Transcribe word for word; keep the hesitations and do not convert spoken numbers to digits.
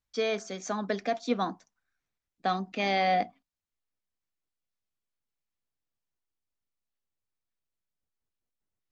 Jess, elle semble captivante. Donc, euh,